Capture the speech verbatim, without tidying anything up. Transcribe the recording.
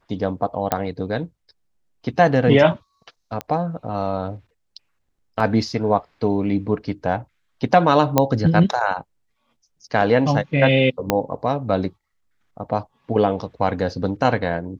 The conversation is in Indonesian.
tiga empat orang itu kan, kita ada rencana Iya. apa uh, habisin waktu libur kita, kita malah mau ke Mm-mm. Jakarta. Sekalian saya kan Oke. mau apa balik apa pulang ke keluarga sebentar kan.